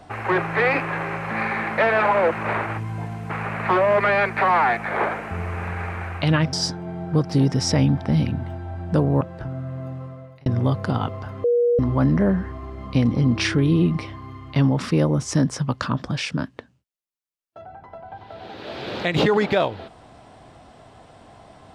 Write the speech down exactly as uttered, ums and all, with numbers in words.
With faith and a hope for all mankind. And I will do the same thing. The warp and look up and wonder and intrigue and will feel a sense of accomplishment. And here we go.